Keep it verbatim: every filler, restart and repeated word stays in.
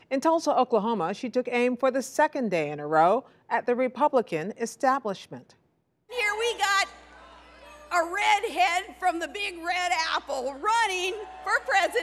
In Tulsa, Oklahoma, she took aim for the second day in a row at the Republican establishment. Here we got a redhead from the Big Red Apple running for president.